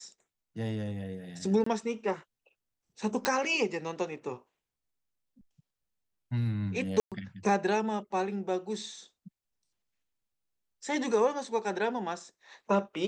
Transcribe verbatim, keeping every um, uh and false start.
Ya, ya, ya, ya, ya. Sebelum Mas nikah. Satu kali aja nonton itu. Hmm, itu ya. K-drama paling bagus. Saya juga awal nggak suka K-drama, Mas. Tapi